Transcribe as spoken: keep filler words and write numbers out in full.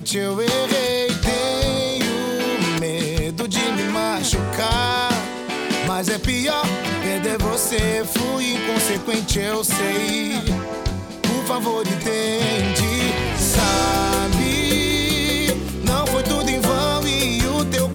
Eu errei, tenho medo de me machucar, mas é pior perder você. Fui inconsequente, eu sei. Por favor, entende. Sabe, não foi tudo em vão e o teu